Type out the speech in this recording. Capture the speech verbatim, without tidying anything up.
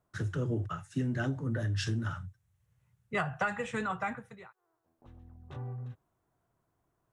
Trifft Europa. Vielen Dank und einen schönen Abend. Ja, danke schön. Auch danke für die